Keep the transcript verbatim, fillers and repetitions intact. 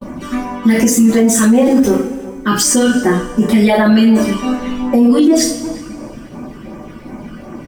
la que sin pensamiento, absorta y calladamente, engulles